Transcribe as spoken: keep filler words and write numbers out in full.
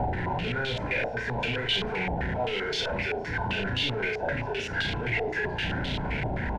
Emerging as information from other centers and cumulus centers located.